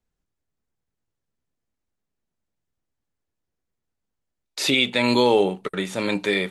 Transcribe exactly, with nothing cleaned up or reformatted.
Sí, tengo precisamente